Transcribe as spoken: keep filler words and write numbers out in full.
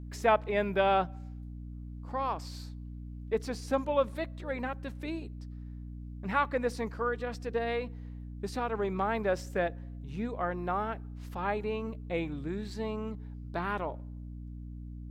except in the cross. It's a symbol of victory, not defeat. And how can this encourage us today? This ought to remind us that you are not fighting a losing battle.